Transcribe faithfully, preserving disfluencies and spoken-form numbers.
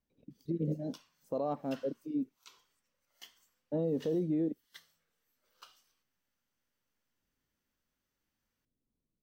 فيها صراحة فريق. اي فريق يوري.